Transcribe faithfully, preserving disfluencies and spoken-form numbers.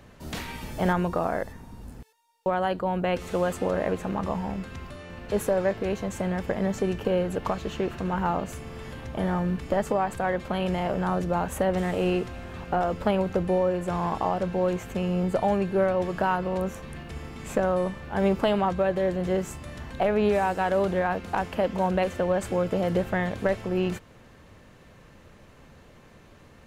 and I'm a guard. I like going back to the West Ward every time I go home. It's a recreation center for inner city kids across the street from my house. And um, that's where I started playing at when I was about seven or eight, uh, playing with the boys on all the boys teams, the only girl with goggles. So, I mean, playing with my brothers, and just every year I got older, I, I kept going back to the West Ward. They had different rec leagues.